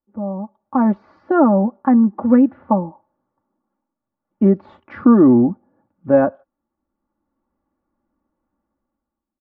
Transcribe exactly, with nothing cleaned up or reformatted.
People are so ungrateful. It's true that